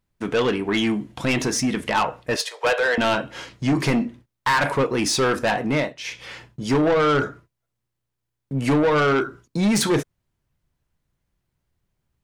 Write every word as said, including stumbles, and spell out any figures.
ability where you plant a seed of doubt as to whether or not you can adequately serve that niche, your your ease with